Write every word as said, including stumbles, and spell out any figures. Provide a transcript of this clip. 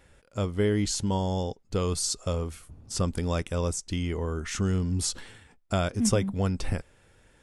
a very small dose of something like L S D or shrooms, uh, it's mm-hmm. like one tenth.